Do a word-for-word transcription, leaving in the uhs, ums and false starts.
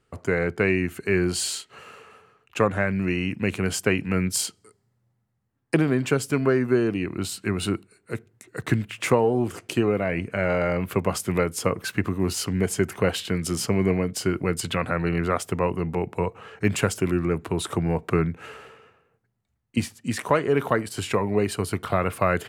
there, Dave, is John Henry making a statement in an interesting way. Really, it was it was a, a, a controlled Q and A um, for Boston Red Sox. People who submitted questions, and some of them went to went to John Henry, and he was asked about them. But but interestingly, Liverpool's come up, and he's he's quite in a quite a strong way, sort of clarified